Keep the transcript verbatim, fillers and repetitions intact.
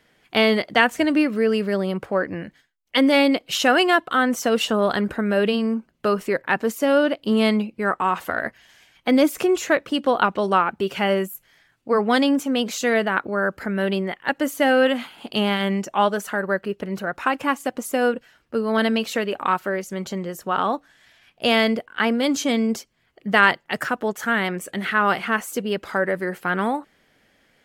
And that's going to be really, really important. And then showing up on social and promoting both your episode and your offer. And this can trip people up a lot because we're wanting to make sure that we're promoting the episode and all this hard work we put into our podcast episode, but we want to make sure the offer is mentioned as well. And I mentioned that a couple times and how it has to be a part of your funnel.